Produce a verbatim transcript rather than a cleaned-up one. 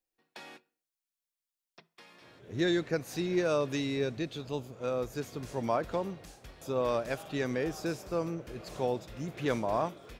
Here you can see uh, the uh, digital uh, system from MYCOM. It's an F D M A system. It's called D P M R.